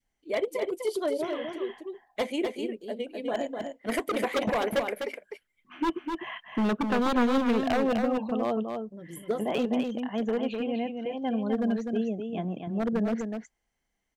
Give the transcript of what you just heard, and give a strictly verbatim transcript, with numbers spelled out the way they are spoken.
يا ريت ما كنتش صغيره. قلت له اغير اغير اغير ايه بقى؟ انا خدت اللي بحبه على فكره على فكره انا كنت مره من الاول بقى وخلاص. بالظبط. لا يا بنتي عايزه اقول لك في بنات فعلا مريضه نفسيا، يعني المرضى النفسي